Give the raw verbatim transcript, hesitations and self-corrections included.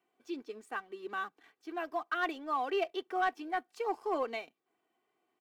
进前送礼嘛。即摆讲阿玲哦，你的一哥啊真正足好呢。